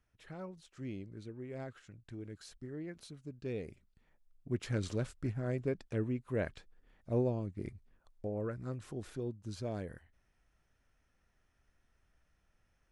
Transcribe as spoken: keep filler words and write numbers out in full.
A child's dream is a reaction to an experience of the day, which has left behind it a regret, a longing, or an unfulfilled desire.